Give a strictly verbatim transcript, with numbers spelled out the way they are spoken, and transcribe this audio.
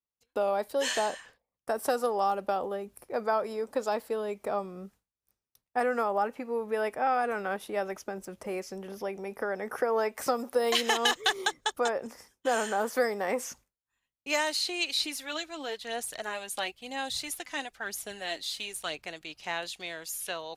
though. I feel like that that says a lot about like about you, because I feel like um I don't know, a lot of people would be like, oh, I don't know, she has expensive taste, and just like make her an acrylic something, you know. But I don't know, it's very nice. Yeah, she she's really religious, and I was like, you know, she's the kind of person that she's like going to be cashmere, silk,